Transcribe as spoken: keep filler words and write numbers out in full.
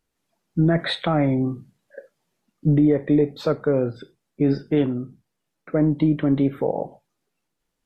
Next time the eclipse occurs is in twenty twenty-four.